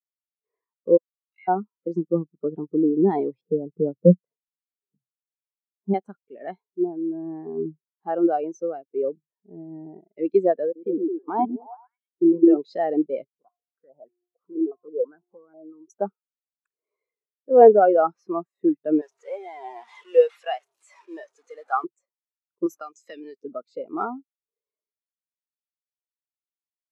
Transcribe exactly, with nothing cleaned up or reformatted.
Og ja, for eksempel å hoppe på trampoline er jo helt uaktuelt. Jeg takler det, men uh, her om dagen så var jeg på jobb. Uh, jeg vil ikke si at jeg hadde funnet meg. I min bransje er en B-plass. Det er helt normalt å gå med på en onsdag. Det var en dag da som var fullt av møter. Jeg løp fra et møte til et annet. Konstant fem minutter bak skjema.